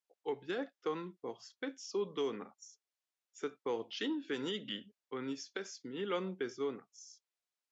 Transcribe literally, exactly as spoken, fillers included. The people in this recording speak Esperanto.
Objekton por speco donas, sed por ĝin venigi oni spesmilon bezonas.